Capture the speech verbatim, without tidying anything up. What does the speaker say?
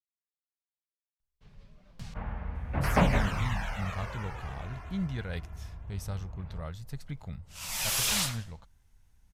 Mâncat local, indirect, peisajul cultural și îți explic cum. Dacă tu mănânci local